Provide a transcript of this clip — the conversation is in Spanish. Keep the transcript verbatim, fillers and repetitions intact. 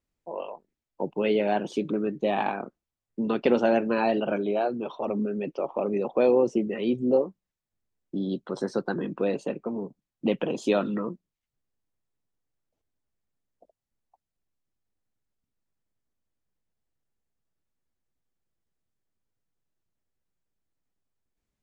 o, o puede llegar simplemente a no quiero saber nada de la realidad, mejor me meto a jugar videojuegos y me aíslo, y pues eso también puede ser como depresión, ¿no?